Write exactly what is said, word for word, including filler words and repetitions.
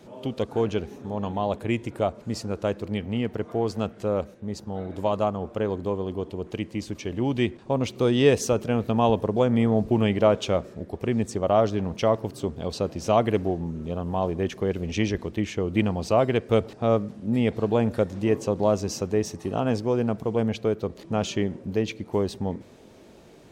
Tu također ona mala kritika, mislim da taj turnir nije prepoznat, mi smo u dva dana u Prelog doveli gotovo tri tisuće ljudi. Ono što je sad trenutno malo problem, mi imamo puno igrača u Koprivnici, Varaždinu, Čakovcu, evo sad i Zagrebu, jedan mali dečko Ervin Žižek otišao u Dinamo Zagreb. Nije problem kad djeca odlaze sa deset jedanaest godina, problem je što eto naši dečki koje smo